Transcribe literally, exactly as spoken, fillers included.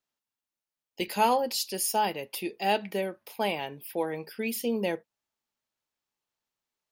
The college decided to ebb their plan for increasing their